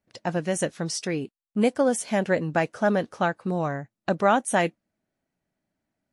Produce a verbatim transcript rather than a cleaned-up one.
of a Visit from Street. Nicholas, handwritten by Clement Clark Moore, a broadside